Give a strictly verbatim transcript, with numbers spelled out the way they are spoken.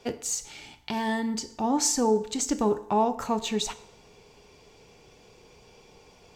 It's, and also just about all cultures